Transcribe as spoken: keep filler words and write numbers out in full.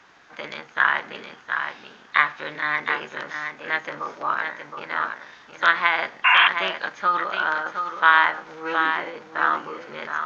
Nothing inside me, inside me. After nine days of nothing but water, you know. So I had, I think, a total of five really good bowel movements.